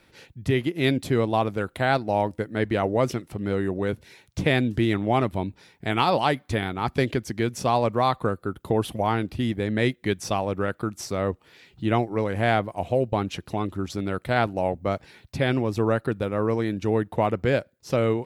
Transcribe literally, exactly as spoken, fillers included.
dig into a lot of their catalog that maybe I wasn't familiar with, ten being one of them. And I like ten. I think it's a good, solid rock record. Of course, Y and T, they make good, solid records, so you don't really have a whole bunch of clunkers in their catalog. But ten was a record that I really enjoyed quite a bit. So